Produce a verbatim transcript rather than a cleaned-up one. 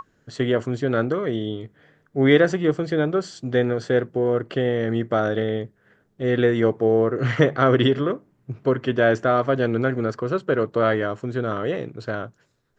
seguía funcionando y hubiera seguido funcionando s- de no ser porque mi padre eh, le dio por abrirlo, porque ya estaba fallando en algunas cosas, pero todavía funcionaba bien. O sea,